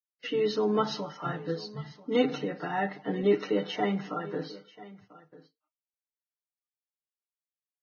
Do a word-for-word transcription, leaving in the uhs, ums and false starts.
Fusel muscle fibers, nuclear bag and nuclear chain fibers.